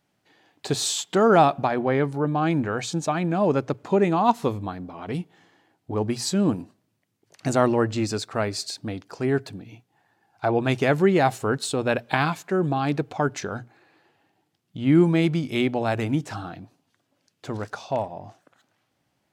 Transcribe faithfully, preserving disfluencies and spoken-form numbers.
To stir up by way of reminder, since I know that the putting off of my body will be soon, as our Lord Jesus Christ made clear to me. I will make every effort so that after my departure, you may be able at any time to recall